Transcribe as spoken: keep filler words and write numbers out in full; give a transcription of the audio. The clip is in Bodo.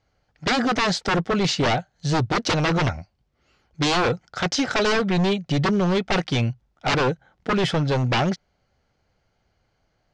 बे गोदान स्टर पलिसिया जोबोद जेंना गोनां। बेयो खाथि खालायाव बिनि दिदोम नङै पार्किं आरो पल्युसनजों बांसिन